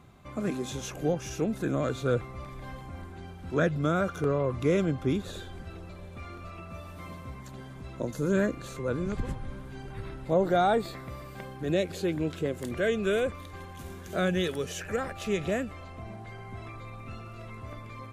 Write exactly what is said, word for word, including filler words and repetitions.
I think it's a squash, something like it's a red marker or gaming piece. On to the next, letting up. Well guys, my next signal came from down there and it was scratchy again.